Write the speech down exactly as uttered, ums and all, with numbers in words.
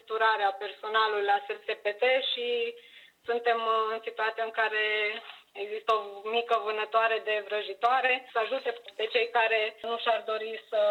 structurarea personalului la S S P T și suntem în situația în care există o mică vânătoare de vrăjitoare să ajute pe cei care nu și-ar dori să